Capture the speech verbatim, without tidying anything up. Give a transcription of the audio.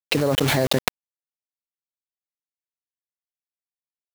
كده بقى طول حياتك.